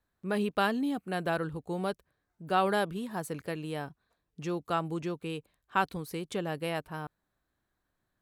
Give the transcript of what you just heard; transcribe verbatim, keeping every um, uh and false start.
مہیپال نے اپنا دارالحکومت گاؤڑا بھی حاصل کر لیا جو کامبوجوں کے ہاتھوں سے چلا گیا تھا۔